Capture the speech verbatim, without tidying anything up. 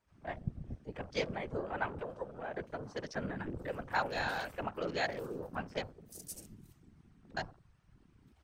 Đấy. Thì cặp chép này thường nó nằm trong thùng đực tầng selection này nè, để mình tháo ra cái mặt lưỡi ra để bạn xem. Đây.